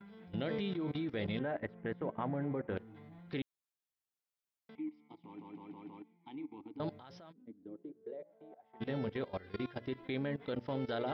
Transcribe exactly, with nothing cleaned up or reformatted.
Nutty Yogi Vanilla Espresso Almond Butter आणि Vahdam Assam exotic black tea आशिल्ले म्हजे ऑर्डरी खातीर पेमेंट कन्फर्म जाला?